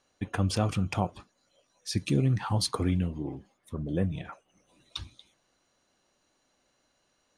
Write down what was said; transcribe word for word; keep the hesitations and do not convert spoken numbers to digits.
it comes out on top, securing House Corrino rule for millennia.